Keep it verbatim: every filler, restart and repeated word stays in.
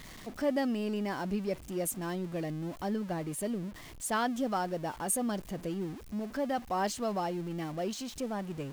ಮುಖದ ಮೇಲಿನ ಅಭಿವ್ಯಕ್ತಿಯ ಸ್ನಾಯುಗಳನ್ನು ಅಲುಗಾಡಿಸಲು ಸಾಧ್ಯವಾಗದ ಅಸಮರ್ಥತೆಯು ಮುಖದ ಪಾರ್ಶ್ವವಾಯುವಿನ ವೈಶಿಷ್ಟ್ಯವಾಗಿದೆ.